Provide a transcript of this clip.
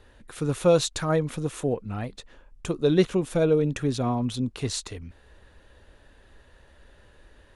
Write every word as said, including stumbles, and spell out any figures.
for the first time for the fortnight, took the little fellow into his arms and kissed him.